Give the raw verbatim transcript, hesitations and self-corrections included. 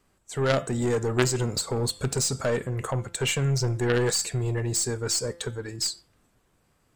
Throughout the year, the residence halls participate in competitions and various community service activities.